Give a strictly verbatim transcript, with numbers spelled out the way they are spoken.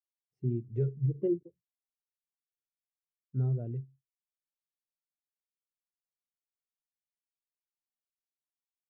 Sí, yo yo tengo no, dale.